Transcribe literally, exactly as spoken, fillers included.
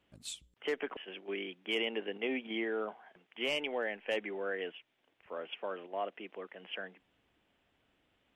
Typically, as we get into the new year, January and February is, for as far as a lot of people are concerned,